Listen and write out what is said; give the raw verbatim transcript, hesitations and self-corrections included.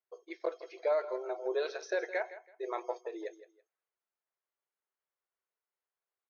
y fortificada con una murallosa cerca de mampostería.